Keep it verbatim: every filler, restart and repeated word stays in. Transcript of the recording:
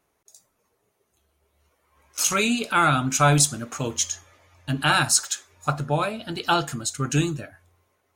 Three armed tribesmen approached and asked what the boy and the alchemist were doing there.